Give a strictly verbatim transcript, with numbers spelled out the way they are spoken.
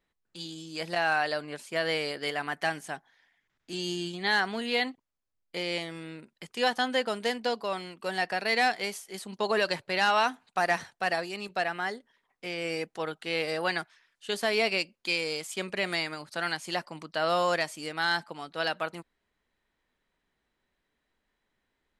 y es la, la Universidad de, de La Matanza. Y nada, muy bien. Em, estoy bastante contento con, con la carrera. Es, es un poco lo que esperaba, para, para bien y para mal. Eh, porque, bueno, yo sabía que, que siempre me, me gustaron así las computadoras y demás, como toda la parte